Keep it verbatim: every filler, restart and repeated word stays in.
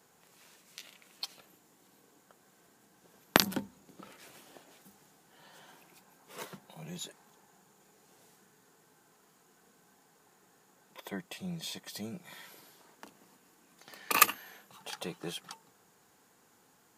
What is it? thirteen sixteen. Let's take this